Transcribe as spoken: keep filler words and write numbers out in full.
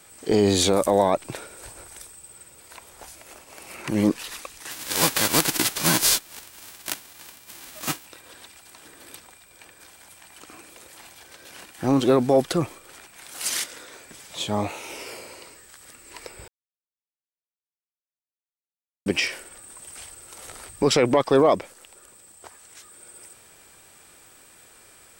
is uh, a lot. I mean, look at look at these plants. That one's got a bulb too. So, looks like broccoli rub.